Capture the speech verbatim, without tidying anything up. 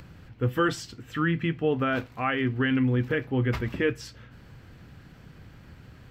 The first three people that I randomly pick will get the kits.